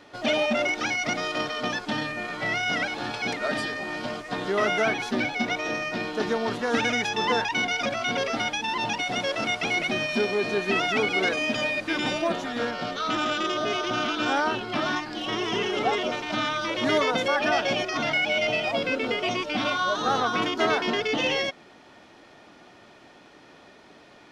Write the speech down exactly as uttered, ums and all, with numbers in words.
Εντάξει. Τι εντάξει. Τέτοια μορφιά δεν την έχεις ποτέ. Τζούμπρε και ζητζούμπρε. Τι που πότσιλε. Α. Γιώργα, στάκα. Άρα, που τίποτα.